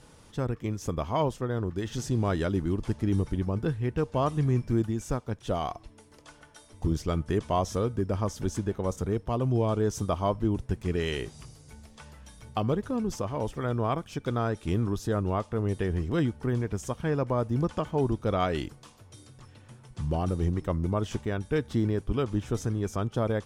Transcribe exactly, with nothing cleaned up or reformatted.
චාරකයන් සඳහා ඕස්ට්‍රේලියානු දේශසීමා යළි විවෘත කිරීම පිළිබඳ හෙට පාර්ලිමේන්තුවේදී සාකච්ඡා. ක්වීන්ස්ලන්තයේ පාසල් දෙදහස් විසි දෙක වසරේ පළමු වාරය සඳහා විවෘත කෙරේ. අමරිකානු සහ ඕස්ට්‍රේලියානු ආරක්ෂක නායකයින් රුසියානු ආක්‍රමණයට එරෙහිව යුක්‍රේනයට සහාය ලබා දීම තහවුරු කරයි. මානව හිමිකම් විමර්ශකයන්ට චීනය තුළ විශ්වසනීය සංචාරයක්